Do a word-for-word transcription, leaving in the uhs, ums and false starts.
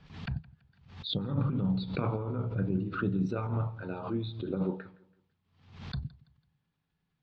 Son imprudente parole avait livré des armes à la ruse de l'avocat.